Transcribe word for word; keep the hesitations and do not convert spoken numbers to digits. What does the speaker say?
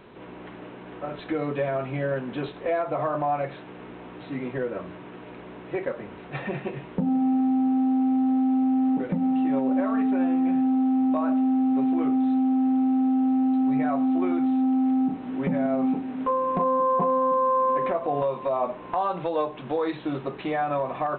Let's go down here and just add the harmonics so you can hear them hiccuping. We're going to kill everything but the flutes. We have flutes, we have a couple of uh, enveloped voices, the piano and harp.